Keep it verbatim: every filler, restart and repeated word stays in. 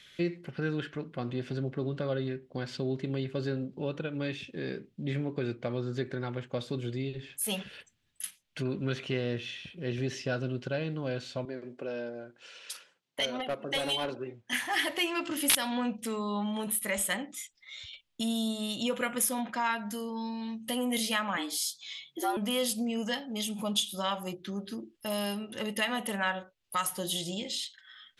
E para fazer duas, per- pronto, ia fazer uma pergunta, agora ia com essa última e fazendo outra, mas eh, diz-me uma coisa, tu estavas a dizer que treinavas quase todos os dias, Sim. tu, mas que és, és viciada no treino ou é só mesmo para, Tenho para, uma, para apanhar um tenho, arzinho? tenho uma profissão muito, muito estressante e, e eu própria sou um bocado. Tenho energia a mais. Então, desde miúda, mesmo quando estudava e tudo, uh, habituei-me a treinar quase todos os dias.